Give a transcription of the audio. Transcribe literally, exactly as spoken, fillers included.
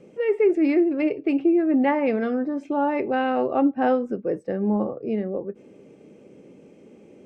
those things where you're thinking of a name, and I'm just like, well, I'm Pearls of Wisdom. What, you know, what would...